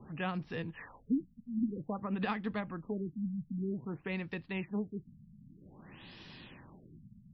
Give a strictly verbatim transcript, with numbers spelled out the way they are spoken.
Johnson. Up on the Doctor Pepper Twitter for Spain and Fitz Nation.